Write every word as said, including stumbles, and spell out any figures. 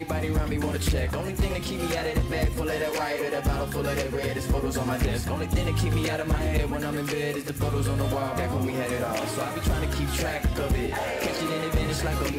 Everybody around me wanna check. Only thing that keep me out of the bag full of that white or that bottle full of that red is photos on my desk. Only thing that keep me out of my head when I'm in bed is the photos on the wall back when we had it all. So I be trying to keep track of it, catch it in advantage like a